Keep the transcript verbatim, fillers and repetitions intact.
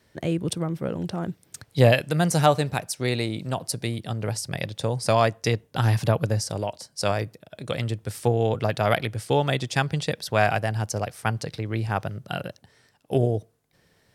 able to run for a long time. Yeah, the mental health impact's really not to be underestimated at all. So I did, I have dealt with this a lot. So I got injured before, like directly before major championships, where I then had to like frantically rehab and uh, or